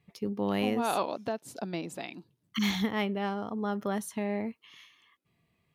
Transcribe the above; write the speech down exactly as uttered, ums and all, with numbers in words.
two boys. Oh, wow, that's amazing. I know. Allah bless her.